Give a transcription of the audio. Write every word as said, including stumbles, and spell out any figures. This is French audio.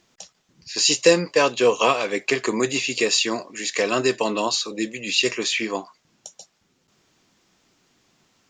Ce système perdurera avec quelques modifications jusqu'à l'indépendance au début du siècle suivant.